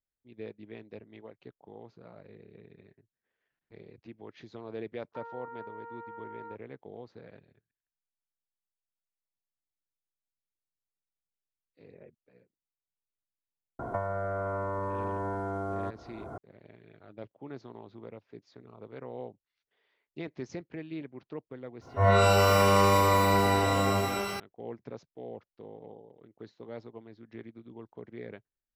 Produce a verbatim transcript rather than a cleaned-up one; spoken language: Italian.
idea di vendermi qualche cosa e, e tipo ci sono delle piattaforme dove tu ti puoi vendere le cose e, e- eh, eh, sì, eh, ad alcune sono super affezionato, però niente, sempre lì purtroppo è la questione con, col trasporto, in questo caso come hai suggerito tu col Corriere.